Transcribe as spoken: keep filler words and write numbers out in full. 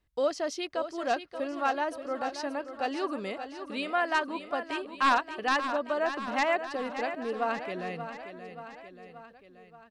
ओ शशि कपूरक फिल्मवालाज प्रोडक्शनक कलयुगमे रीमा लागूक पति आ राज बब्बरक भायक चरित्रक निर्वाह कयलनि।